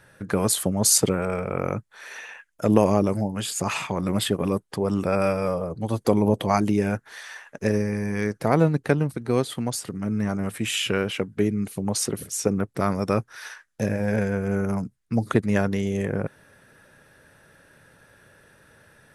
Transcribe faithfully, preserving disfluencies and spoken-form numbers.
الجواز في مصر آه، الله أعلم هو ماشي صح ولا ماشي غلط ولا متطلباته عالية. آه، تعال نتكلم في الجواز في مصر، بما إن يعني مفيش شابين في مصر في السن بتاعنا ده. آه، ممكن يعني